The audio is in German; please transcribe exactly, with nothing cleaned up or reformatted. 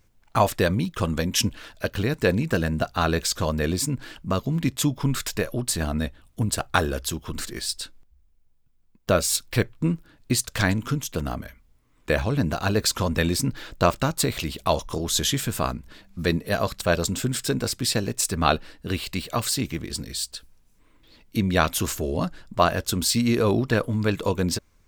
Auf der M I Convention erklärt der Niederländer Alex Cornelissen, warum die Zukunft der Ozeane unser aller Zukunft ist. Das Captain ist kein Künstlername. Der Holländer Alex Cornelissen darf tatsächlich auch große Schiffe fahren, wenn er auch zweitausendfünfzehn das bisher letzte Mal richtig auf See gewesen ist. Im Jahr zuvor war er zum C E O der Umweltorganisation